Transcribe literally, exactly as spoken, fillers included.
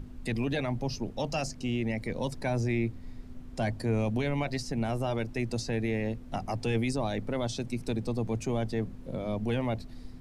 keď ľudia nám pošlú otázky, nejaké odkazy, tak uh, budeme mať ešte na záver tejto série, a, a to je výzva aj pre vás všetkých, ktorí toto počúvate, uh, budeme mať